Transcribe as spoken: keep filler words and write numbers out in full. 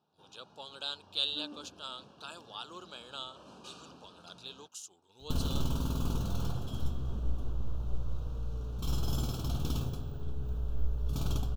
म्हज्या पंगडान केल्ल्या कश्टांक कांय वालोर मेळना देखून पंगडांतले लोक सोडून वचत.